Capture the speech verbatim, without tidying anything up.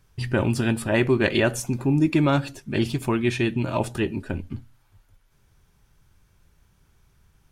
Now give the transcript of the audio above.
Ich habe bei unseren Freiburger Ärzten kundig gemacht, welche Folgeschäden auftreten könnten.